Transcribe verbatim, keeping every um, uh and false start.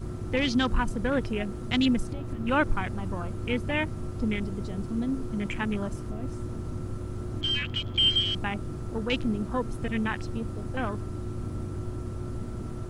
There is no possibility of any mistake on your part, my boy, is there? Demanded the gentleman in a tremulous voice. By awakening hopes that are not to be fulfilled.